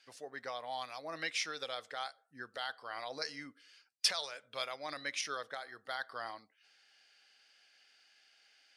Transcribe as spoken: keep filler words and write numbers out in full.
before we got on. I want to make sure that I've got your background. I'll let you tell it, but I want to make sure I've got your background.